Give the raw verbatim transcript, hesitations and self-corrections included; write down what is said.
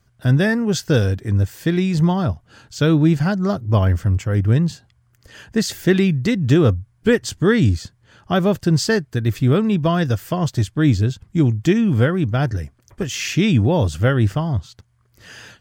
and then was third in the Fillies Mile, so we've had luck buying from Tradewinds. This filly did do a bit's breeze. I've often said that if you only buy the fastest breezers, you'll do very badly, but she was very fast.